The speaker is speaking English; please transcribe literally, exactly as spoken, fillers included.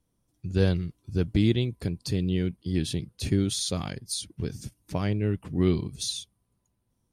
Then the beating continued using two sides with finer grooves.